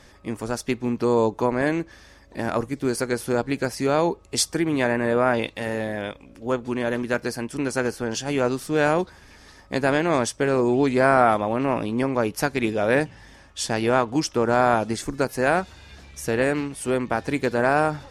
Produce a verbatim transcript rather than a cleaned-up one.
infosazpi puntu comen aurkitu dezakezu aplikazio hau, streamingaren ere bai e, webgunearen bitartez entzun dezakezuen saioa duzue hau, eta beno, espero dugu ja, ba bueno, inongo aitzakirik gabe, saioa gustora disfrutatzea, zeren zuen patriketara